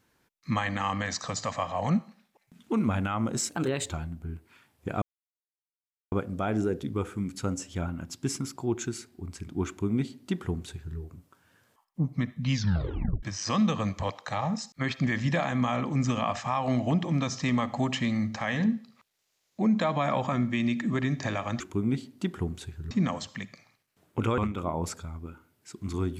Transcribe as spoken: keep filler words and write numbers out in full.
Mein Name ist Christopher Raun. Und mein Name ist Andreas Steinebühl. Wir arbeiten beide seit über fünfundzwanzig Jahren als Business Coaches und sind ursprünglich Diplompsychologen. Und mit diesem besonderen Podcast möchten wir wieder einmal unsere Erfahrungen rund um das Thema Coaching teilen und dabei auch ein wenig über den Tellerrand ursprünglich Diplompsychologen hinausblicken. Und heute eine andere Ausgabe ist unsere